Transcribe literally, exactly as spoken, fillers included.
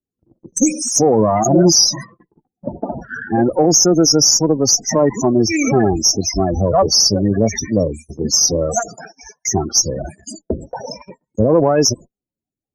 thick forearms, and also there's a sort of a stripe on his pants which might help us in the left leg for this uh, champs here. But otherwise,